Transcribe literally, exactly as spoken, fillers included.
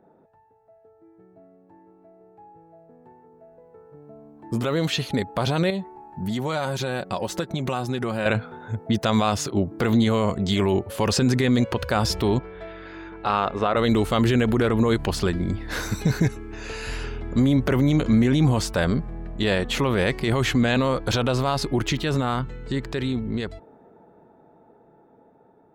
Zdravím všechny pařany, vývojáře a ostatní blázny do her. Vítám vás u prvního dílu four Cents Gaming podcastu a zároveň doufám, že nebude rovnou i poslední. Mým prvním milým hostem je člověk, jehož jméno řada z vás určitě zná, ti, který je